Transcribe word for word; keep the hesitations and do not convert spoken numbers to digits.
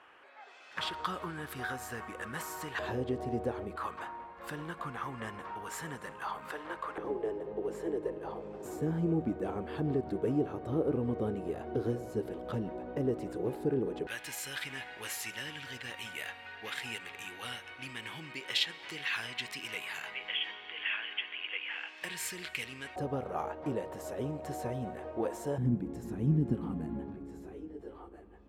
أشقاؤنا في غزة بأمس الحاجة لدعمكم، فلنكن عونا وسندا لهم فلنكن عونا وسندا لهم ساهموا بدعم حملة دبي العطاء الرمضانية غزة في القلب، التي توفر الوجبات الساخنة والسلال الغذائية وخيم الإيواء لمن هم بأشد الحاجة إليها. أرسل كلمة تبرع إلى تسعين تسعين وساهم بتسعين درهما.